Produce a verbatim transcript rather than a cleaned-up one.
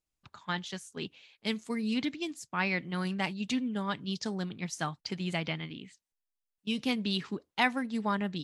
consciously, and for you to be inspired knowing that you do not need to limit yourself to these identities. You can be whoever you want to be.